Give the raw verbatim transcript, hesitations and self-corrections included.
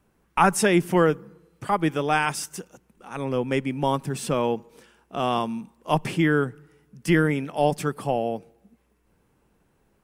I'd say for probably the last, I don't know, maybe month or so, um, up here during altar call,